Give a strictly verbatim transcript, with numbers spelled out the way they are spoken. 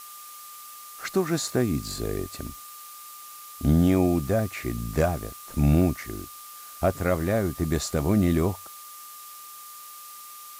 Что же стоит за этим? Неудачи давят, мучают, отравляют и без того нелег.